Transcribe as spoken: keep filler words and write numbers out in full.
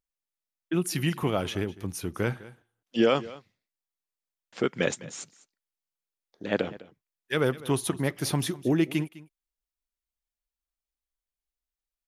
Bisschen Zivilcourage ab und zu, gell? Ja, fällt meistens. Leider. Ja, weil du hast so gemerkt, das haben sie alle gegen